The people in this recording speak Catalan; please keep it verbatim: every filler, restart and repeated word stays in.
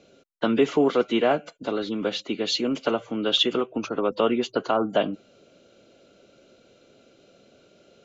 També fou retirat de les investigacions de la fundació del Conservatori Estatal d'Ancaster.